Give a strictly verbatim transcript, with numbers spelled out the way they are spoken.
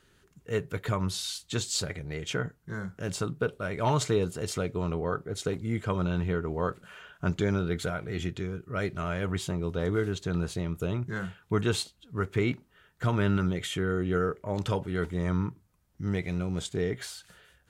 it becomes just second nature. Yeah. It's a bit like, honestly, it's it's like going to work. It's like you coming in here to work and doing it exactly as you do it right now every single day. We're just doing the same thing. Yeah. We're just repeat, come in and make sure you're on top of your game, making no mistakes.